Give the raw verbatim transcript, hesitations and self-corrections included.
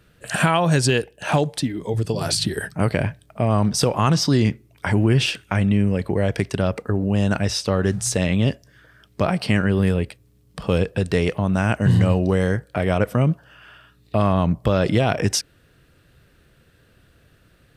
how has it helped you over the last year? Okay. Um, so honestly, I wish I knew like where I picked it up or when I started saying it, but I can't really like put a date on that or mm-hmm. know where I got it from. Um, but yeah, it's